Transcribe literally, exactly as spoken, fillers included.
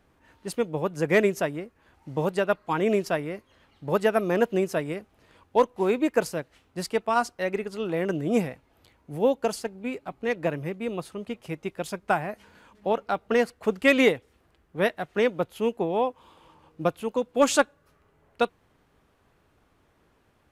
जिसमें बहुत जगह नहीं चाहिए, बहुत ज़्यादा पानी नहीं चाहिए, बहुत ज़्यादा मेहनत नहीं चाहिए। और कोई भी कृषक जिसके पास एग्रीकल्चरल लैंड नहीं है, वो कृषक भी अपने घर में भी मशरूम की खेती कर सकता है और अपने खुद के लिए वह अपने बच्चों को बच्चों को पोषक